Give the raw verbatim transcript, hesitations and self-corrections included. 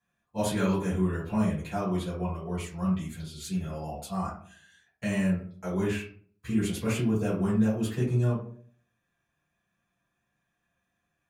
Also, you got to look at who they're playing. The Cowboys have one of the worst run defenses seen in a long time. And I wish Peterson, especially with that wind that was kicking up,